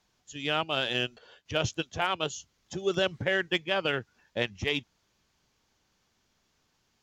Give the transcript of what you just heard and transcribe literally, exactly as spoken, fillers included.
Tsuyama and Justin Thomas, two of them paired together, and J